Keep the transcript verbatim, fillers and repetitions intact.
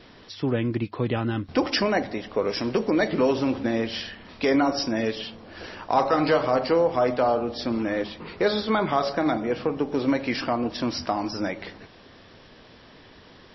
Սուրեն Գրիգորյանը. Դուք չունեք դիրքորոշում, դուք ունեք լոզունգներ, կենացներ, ականջահաճո հայտարարություններ։ Ես ուզում եմ հասկանամ, երբ որ դուք ուզում եք իշխանություն ստանձնեք,